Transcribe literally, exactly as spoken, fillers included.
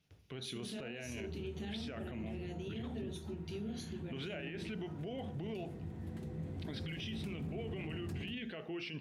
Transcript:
противостояние всякому греху. Друзья, если бы Бог был исключительно Богом любви, как очень